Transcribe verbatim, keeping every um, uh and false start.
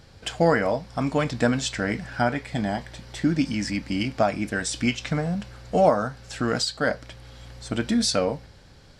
tutorial, I'm going to demonstrate how to connect to the E Z B by either a speech command or through a script. So to do so,